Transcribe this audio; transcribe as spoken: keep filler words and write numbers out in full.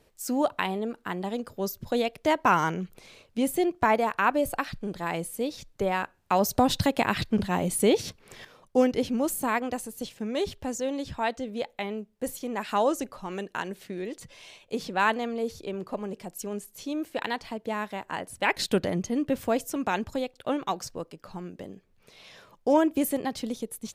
zu einem anderen Großprojekt der Bahn. Wir sind bei der A B S achtunddreißig, der Ausbaustrecke achtunddreißig. Und ich muss sagen, dass es sich für mich persönlich heute wie ein bisschen nach Hause kommen anfühlt. Ich war nämlich im Kommunikationsteam für anderthalb Jahre als Werkstudentin, bevor ich zum Bahnprojekt Ulm-Augsburg gekommen bin. Und wir sind natürlich jetzt nicht